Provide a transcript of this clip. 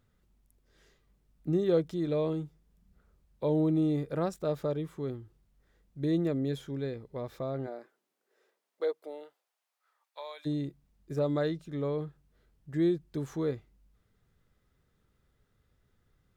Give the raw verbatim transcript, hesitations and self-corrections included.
Ni yɔki lɔi ɔwuni rastafari fuɛ be nyam ye sulɛ wa faŋa kpɛkʋ ɔli Jamaik lɔ dwe tʋ fuɛ.